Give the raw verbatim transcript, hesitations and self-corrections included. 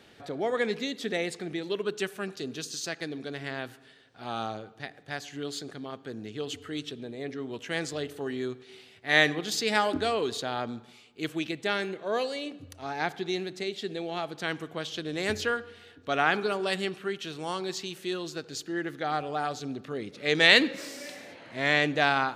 So what we're going to do today is going to be a little bit different. In just a second, I'm going to have uh, pa Pastor Nielsen come up and he'll preach, and then Andrew will translate for you. And we'll just see how it goes. Um, if we get done early, uh, after the invitation, then we'll have a time for question and answer. But I'm going to let him preach as long as he feels that the Spirit of God allows him to preach. Amen? And uh,